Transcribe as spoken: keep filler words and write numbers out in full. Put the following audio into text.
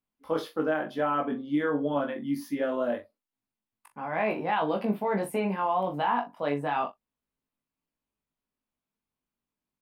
push for that job in year one at U C L A. All right. Yeah. Looking forward to seeing how all of that plays out.